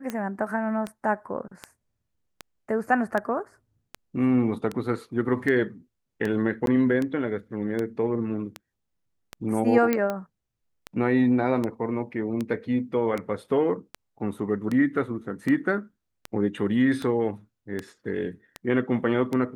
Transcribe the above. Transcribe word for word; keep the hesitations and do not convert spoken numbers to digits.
Que se me antojan unos tacos. ¿Te gustan los tacos? Mm, los tacos es, yo creo que el mejor invento en la gastronomía de todo el mundo. Sí, No, obvio. no hay nada mejor, ¿no? Que un taquito al pastor con su verdurita, su salsita, o de chorizo, este, bien acompañado con una